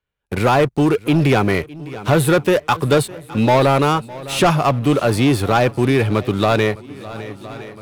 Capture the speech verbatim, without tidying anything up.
رائے پور انڈیا میں حضرت اقدس مولانا شاہ عبد العزیز رائے پوری رحمۃ اللہ نے